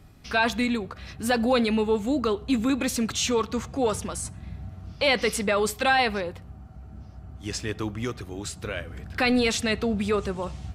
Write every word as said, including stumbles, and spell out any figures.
Каждый люк, загоним его в угол и выбросим к черту в космос. Это тебя устраивает? Если это убьет его, устраивает. Конечно, это убьет его.